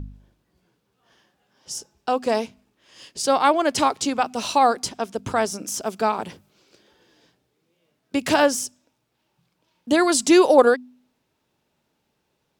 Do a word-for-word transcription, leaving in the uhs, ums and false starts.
Okay. So I want to talk to you about the heart of the presence of God. Because there was due order.